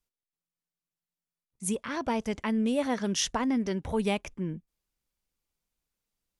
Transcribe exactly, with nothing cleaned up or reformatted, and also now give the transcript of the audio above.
Sie arbeitet an mehreren spannenden Projekten.